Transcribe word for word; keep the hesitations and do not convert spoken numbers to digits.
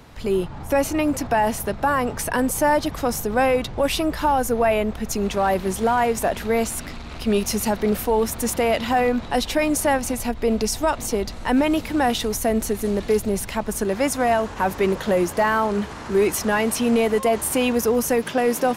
threatening to burst the banks and surge across the road, washing cars away and putting drivers' lives at risk. Commuters have been forced to stay at home as train services have been disrupted and many commercial centres in the business capital of Israel have been closed down. Route ninety near the Dead Sea was also closed off